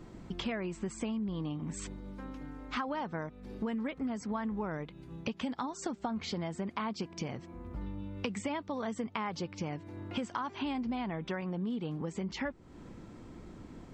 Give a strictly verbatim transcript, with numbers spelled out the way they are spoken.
carries the same meanings. However, when written as one word, it can also function as an adjective. Example: as an adjective, his offhand manner during the meeting was interpreted